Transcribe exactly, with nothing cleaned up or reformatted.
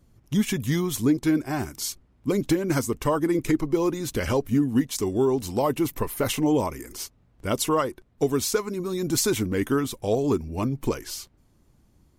You should use LinkedIn Ads. LinkedIn has the targeting capabilities to help you reach the world's largest professional audience. That's right, over seventy million decision makers all in one place.